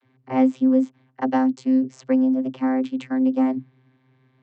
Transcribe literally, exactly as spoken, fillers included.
As he was about to spring into the carriage, he turned again.